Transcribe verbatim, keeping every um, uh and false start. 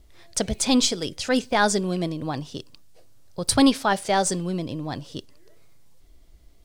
to potentially three thousand women in one hit or twenty-five thousand women in one hit.